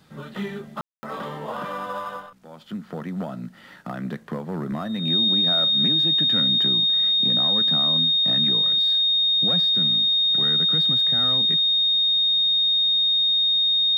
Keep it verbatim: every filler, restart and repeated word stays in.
Boston forty-one. I'm Dick Provo reminding you we have music to turn to in our town and yours. Weston, where the Christmas carol... it